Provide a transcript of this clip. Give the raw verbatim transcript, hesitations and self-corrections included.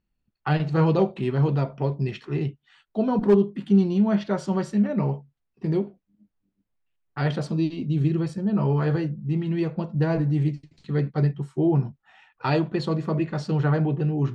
A gente vai rodar o quê? Vai rodar Plot Nestlé. Como é um produto pequenininho, a extração vai ser menor, entendeu? A extração de, de vidro vai ser menor. Aí vai diminuir a quantidade de vidro que vai para dentro do forno. Aí o pessoal de fabricação já vai mudando os